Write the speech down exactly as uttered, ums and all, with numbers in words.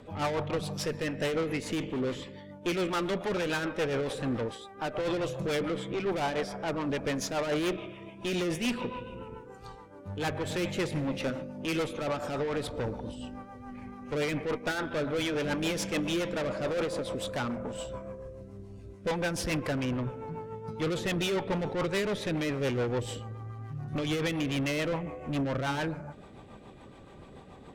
a otros setenta y dos discípulos, y los mandó por delante de dos en dos, a todos los pueblos y lugares a donde pensaba ir, y les dijo: la cosecha es mucha, y los trabajadores pocos. Rueguen por tanto al dueño de la mies que envíe trabajadores a sus campos. Pónganse en camino, yo los envío como corderos en medio de lobos. No lleven ni dinero, ni morral,